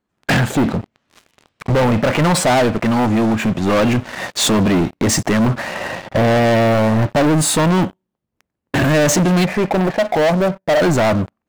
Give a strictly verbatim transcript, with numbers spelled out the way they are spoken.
ficam. Bom, e para quem não sabe, para quem não ouviu o último episódio sobre esse tema, é, paralisia do sono é simplesmente quando você acorda paralisado.